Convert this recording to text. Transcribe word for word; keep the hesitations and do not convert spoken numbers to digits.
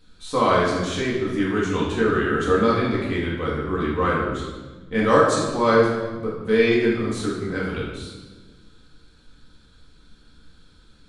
Size and shape of the original terriers are not indicated by the early writers, and art supplies but vague and uncertain evidence.